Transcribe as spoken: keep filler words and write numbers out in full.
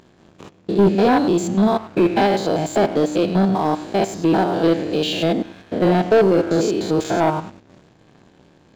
If Yum is not prepared to accept the statement of facts without verification, the matter will proceed to trial.